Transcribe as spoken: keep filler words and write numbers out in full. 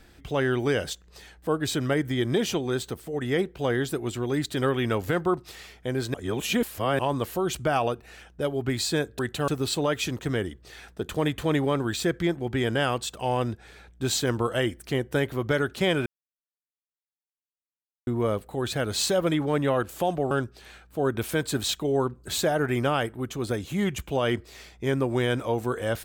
player list. Ferguson made the initial list of forty-eight players that was released in early November and is now on the first ballot that will be sent to return to the selection committee. The twenty twenty-one recipient will be announced on December eighth. Can't think of a better candidate. Who, uh, of course, had a seventy-one-yard fumble return for a defensive score Saturday night, which was a huge play in the win over F.